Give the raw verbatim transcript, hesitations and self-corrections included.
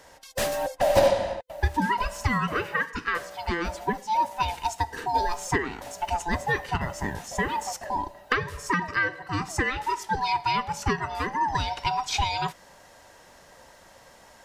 Before we start, I have to ask you guys, what do you think is the coolest science? Because let's not kid ourselves, science is cool. Out in South Africa, scientists believe they have discovered another link in the chain of